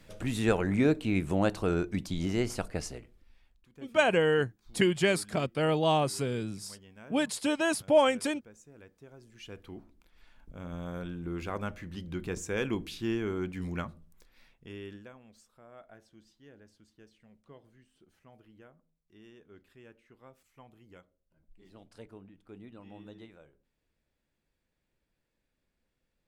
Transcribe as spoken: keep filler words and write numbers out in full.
Plusieurs lieux qui vont être utilisés sur Cassel. Better to just cut their losses, which to this point in... passer à la terrasse du château, euh, le jardin public de Cassel, au pied euh, du moulin. Et là, on sera associé à l'association Corvus Flandria et euh, Creatura Flandria. Ils sont très connus dans le monde médiéval.